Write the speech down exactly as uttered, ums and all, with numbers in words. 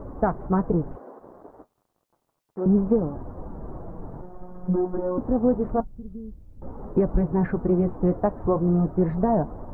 Так, смотри. Что не сделала? Ты проводишь вас, Сергей? Я произношу приветствие так, словно не утверждаю,